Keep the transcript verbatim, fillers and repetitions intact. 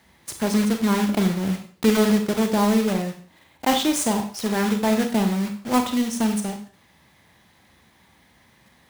presence of mind anyway, below Little Dolly Road, as she sat, surrounded by her family, watching the sunset.